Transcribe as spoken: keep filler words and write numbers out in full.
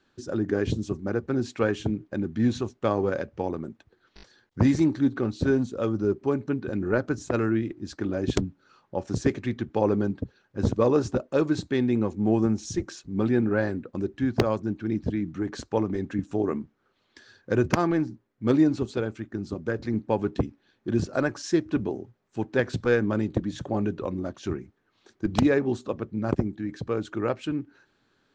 allegations of maladministration and abuse of power at Parliament. These include concerns over the appointment and rapid salary escalation of the Secretary to Parliament, as well as the overspending of more than six million rand on the two thousand twenty-three BRICS Parliamentary Forum. At a time when millions of South Africans are battling poverty, it is unacceptable for taxpayer money to be squandered on luxury. The D A will stop at nothing to expose corruption